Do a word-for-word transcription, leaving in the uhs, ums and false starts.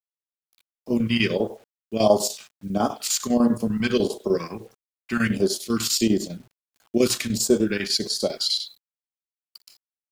O'Neill, whilst not scoring for Middlesbrough during his first season, was considered a success.